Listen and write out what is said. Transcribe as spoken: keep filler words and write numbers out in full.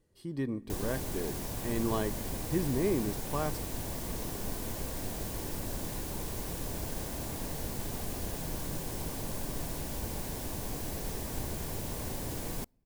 he didn't direct it, and like his name is plastic.